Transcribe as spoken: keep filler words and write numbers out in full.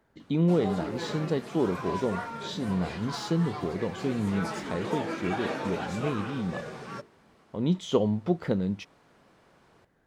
因为男生在做的活动是男生的活动，所以你才会觉得有魅力嘛。哦，你总不可能